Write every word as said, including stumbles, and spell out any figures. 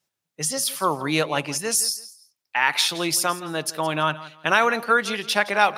is this for real? Like, is this actually something that's going on? And I would encourage you to check it out.